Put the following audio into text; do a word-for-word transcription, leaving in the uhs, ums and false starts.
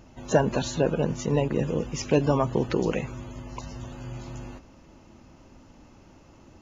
centar Srebrenici, negdje ispred Doma kulture.